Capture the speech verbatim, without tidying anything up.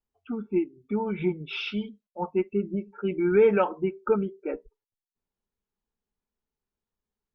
Tous ces doujinshi ont été distribués lors des Comiket.